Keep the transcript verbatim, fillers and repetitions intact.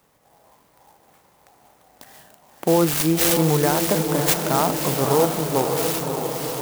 поззи симулятор качка в роблокс